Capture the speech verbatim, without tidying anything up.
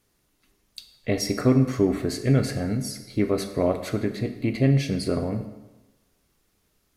As he couldn't prove his innocence, he was brought to the det- detention zone.